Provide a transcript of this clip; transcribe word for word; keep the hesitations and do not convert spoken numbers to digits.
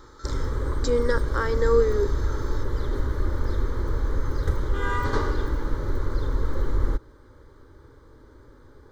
Do not I know you?